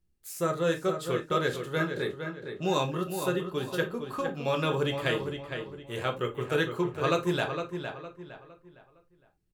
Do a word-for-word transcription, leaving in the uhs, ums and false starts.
ସର ଏକ ଛୋଟ ରେଷ୍ଟୁରାଣ୍ଟରେ ମୁଁ ଅମୃତସରୀ କୁଲଚାକୁ ଖୁବ୍ ମନ ଭରି ଖାଇଲି। ଏହା ପ୍ରକୃତରେ ଖୁବ୍ ଭଲ ଥିଲା।